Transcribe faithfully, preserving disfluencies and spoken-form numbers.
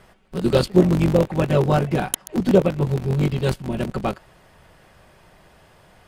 Petugas pun mengimbau kepada warga untuk dapat menghubungi Dinas Pemadam Kebakaran